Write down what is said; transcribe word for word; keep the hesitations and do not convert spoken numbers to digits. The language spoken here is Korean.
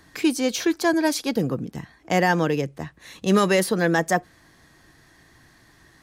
퀴즈에 출전을 하시게 된 겁니다. 에라 모르겠다. 이모부의 손을 맞잡고